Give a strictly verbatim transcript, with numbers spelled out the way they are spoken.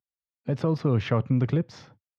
It's also shortened the clips.